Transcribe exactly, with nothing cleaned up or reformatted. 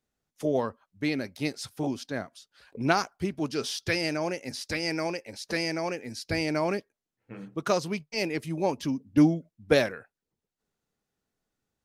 for being against food stamps, not people just staying on it and staying on it and staying on it and staying on it, hmm. because we can, if you want to, do better.